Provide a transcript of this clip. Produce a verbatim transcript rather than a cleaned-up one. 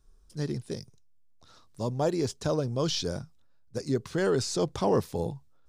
Fascinating thing. The Almighty is telling Moshe that your prayer is so powerful